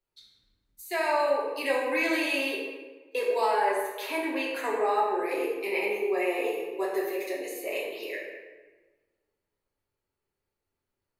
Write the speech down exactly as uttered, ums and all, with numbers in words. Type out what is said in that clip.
So, you know, really it was, can we corroborate in any way what the victim is saying here?